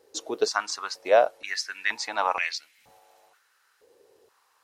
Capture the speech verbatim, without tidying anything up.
Nascut a Sant Sebastià i ascendència navarresa.